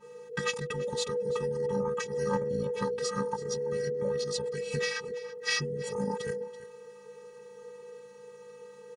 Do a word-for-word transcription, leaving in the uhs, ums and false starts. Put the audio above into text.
Actually, Tuco circles you in the direction of the animal apprentices and made noises of the hish, shoo, frotting.